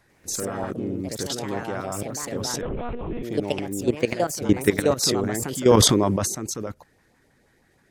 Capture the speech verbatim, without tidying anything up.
Sarà persona che ha osservato i fenomeni di integrazione. Anch'io sono abbastanza d'accordo.